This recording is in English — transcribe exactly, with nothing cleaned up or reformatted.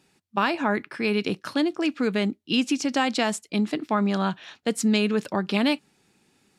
ByHeart created a clinically proven, easy-to-digest infant formula that's made with organic,